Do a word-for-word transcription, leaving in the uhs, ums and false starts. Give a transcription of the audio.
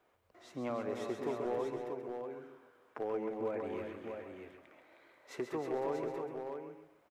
Signore, se tu vuoi, puoi guarirmi. Se tu vuoi,